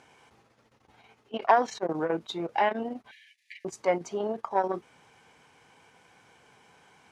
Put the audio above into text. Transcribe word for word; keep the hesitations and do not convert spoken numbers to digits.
He also wrote to M. Konstantin Kolokoronov